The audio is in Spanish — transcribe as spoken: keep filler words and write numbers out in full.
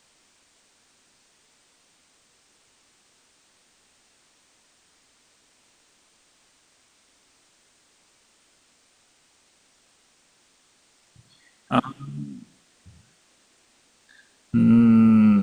Ah, mm,